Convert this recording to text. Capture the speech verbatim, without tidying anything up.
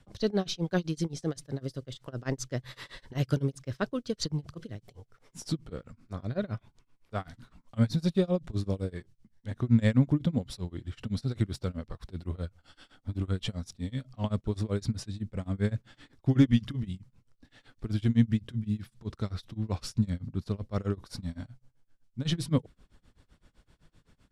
Přednáším každý zimní semestr na Vysoké škole báňské na ekonomické fakultě předmět copywriting. Super, nádhera. Tak, a my jsme se tě ale pozvali, jako nejenom kvůli tomu obsahu, když tomu se taky dostaneme pak v té druhé, v druhé části, ale pozvali jsme se ti právě kvůli bé dvě bé, protože my bé dvě bé v podcastu vlastně docela paradoxně, než bychom